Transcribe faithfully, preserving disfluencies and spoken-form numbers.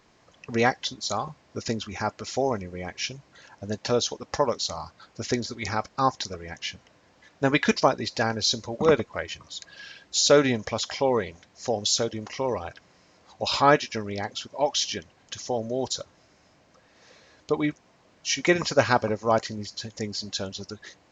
reactants are, the things we have before any reaction, and then tell us what the products are, the things that we have after the reaction. Now we could write these down as simple word equations. Sodium plus chlorine forms sodium chloride, or hydrogen reacts with oxygen to form water. But we should get into the habit of writing these things in terms of the